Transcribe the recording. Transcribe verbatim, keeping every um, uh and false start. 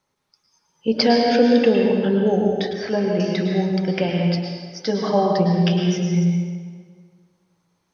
He turned from the door and walked slowly toward the gate, still holding the keys in his